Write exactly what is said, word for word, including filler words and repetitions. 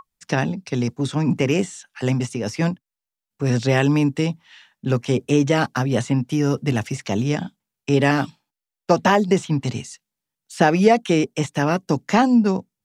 fiscal que le puso interés a la investigación, pues realmente lo que ella había sentido de la fiscalía era total desinterés. Sabía que estaba tocando